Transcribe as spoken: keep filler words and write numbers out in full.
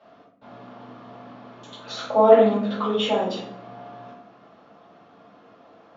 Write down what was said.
Скоро не подключать